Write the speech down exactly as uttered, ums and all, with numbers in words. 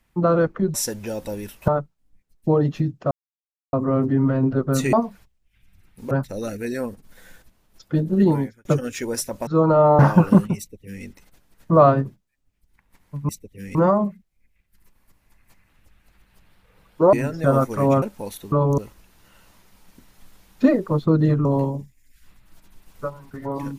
andare più passeggiata virtuale. fuori città, probabilmente per Sì, no? Eh, basta, dai, vediamo. speed Dai, limit, facciamoci questa zona passata negli Stati Uniti. vai, Gli Stati Uniti. no? No? E andiamo Iniziare a fuori, c'è trovare. il posto per Lo- andare. Sì, posso dirlo, veramente che non